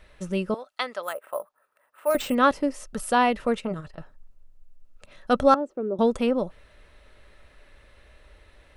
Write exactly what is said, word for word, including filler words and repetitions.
legal and delightful. Fortunatus beside Fortunata. Applause from the whole table.